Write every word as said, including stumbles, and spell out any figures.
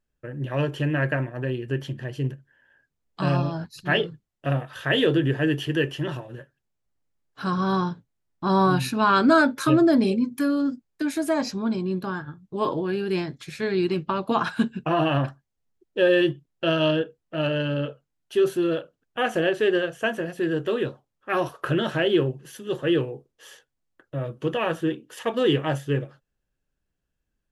呃聊天呐、干嘛的也都挺开心的。呃，哦，还是呃还有的女孩子提的挺好的。好，哦，嗯，是吧？那他们是的年龄都都是在什么年龄段啊？我我有点只是有点八卦。啊啊，呃呃呃，就是二十来岁的、三十来岁的都有，啊，可能还有，是不是还有，呃，不到二十岁，差不多有二十岁吧。